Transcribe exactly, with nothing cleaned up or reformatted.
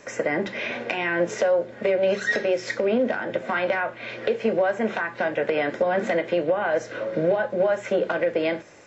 accident, and so there needs to be a screen done to find out if he was in fact under the influence, and if he was, what was he under the influence?